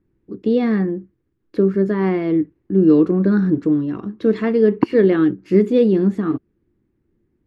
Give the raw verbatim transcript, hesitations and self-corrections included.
酒店就是在旅游中真的很重要，就是它这个质量直接影响